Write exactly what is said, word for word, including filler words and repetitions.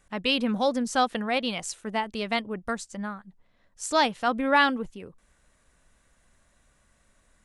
I bade him hold himself in readiness, for that the event would burst anon. Slife, I'll be round with you.